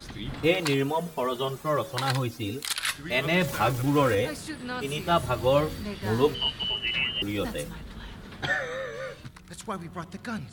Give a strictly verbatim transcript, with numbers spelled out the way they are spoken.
এই নিৰ্মম ষড়যন্ত্ৰ ৰচনা হৈছিল এনে ভাগবোৰৰে তিনিটা ভাগৰ মূৰক জৰিয়তে